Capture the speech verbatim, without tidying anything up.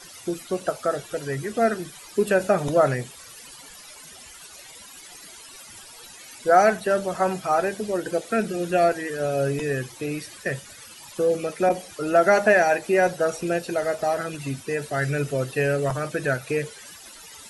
कुछ तो टक्कर टक्कर देगी, पर कुछ ऐसा हुआ नहीं यार। जब हम हारे थे वर्ल्ड कप में दो हजार ये तेईस में, तो मतलब लगा था यार कि यार दस मैच लगातार हम जीते, फाइनल पहुंचे, वहां पे जाके